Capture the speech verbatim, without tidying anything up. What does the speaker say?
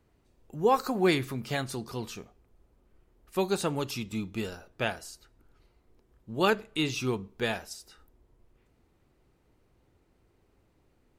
Walk away from cancel culture. Focus on what you do best. What is your best?